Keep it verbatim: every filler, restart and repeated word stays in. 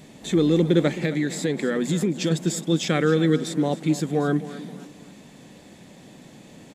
to a little bit of a heavier sinker. I was using just a split shot earlier with a small piece of worm.